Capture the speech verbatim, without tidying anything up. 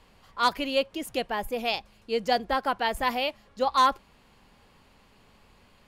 आखिर ये किसके पैसे हैं? ये जनता का पैसा है जो आप